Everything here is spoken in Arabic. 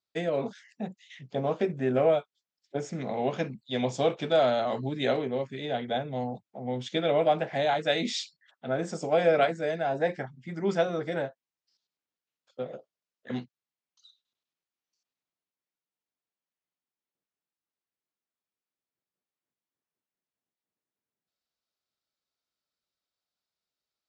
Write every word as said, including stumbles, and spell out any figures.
أيوه والله كان واخد اللي هو اسم أو واخد يا مسار كده عبودي أوي، اللي هو في إيه يا جدعان، ما هو ما هو مش كده، أنا برضه عندي الحياة عايز أعيش، أنا لسه صغير عايز أنا أذاكر، في دروس عايز أذاكرها. ف م